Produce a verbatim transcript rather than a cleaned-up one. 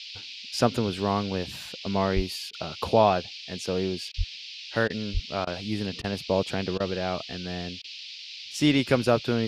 something was wrong with Amari's uh, quad, and so he was hurting, uh, using a tennis ball, trying to rub it out, and then C D comes up to him.